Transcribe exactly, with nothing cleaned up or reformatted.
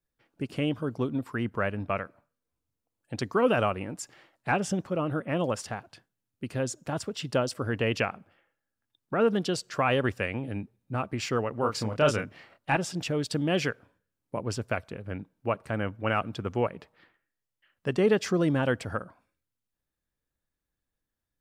became her gluten-free bread and butter. And to grow that audience, Addison put on her analyst hat, because that's what she does for her day job. Rather than just try everything and not be sure what works and what doesn't, Addison chose to measure what was effective and what kind of went out into the void. The data truly mattered to her.